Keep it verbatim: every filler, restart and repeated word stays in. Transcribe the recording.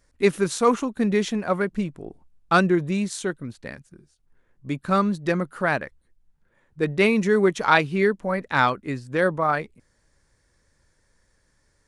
If the social condition of a people under these circumstances becomes democratic, the danger which I here point out is thereby